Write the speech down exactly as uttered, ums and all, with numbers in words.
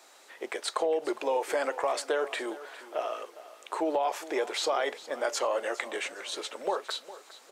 It gets cold, we blow a fan across there to uh, cool off the other side, and that's how an air conditioner system works.